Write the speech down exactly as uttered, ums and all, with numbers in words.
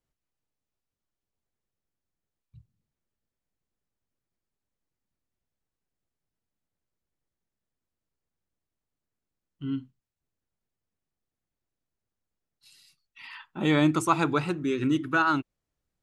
مم. ايوه، انت صاحب واحد بيغنيك بقى عن